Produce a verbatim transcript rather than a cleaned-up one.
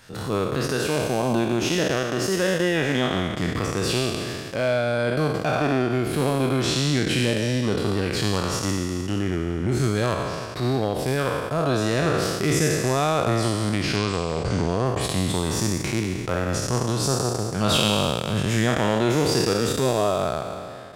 Notre prestation forum de Gauchy, la période d'essai va aider Julien. Quelle prestation euh, Donc après le, le forum de Gauchy, tu l'as dit, notre direction a décidé de donner le, le feu vert pour en faire un deuxième. Et cette fois, ils ont vu les choses en plus grand, puisqu'ils nous ont laissé les clés des palais d'espoir de Saint-Quentin. Rassure-moi, Julien, pendant deux jours, c'est pas du sport à...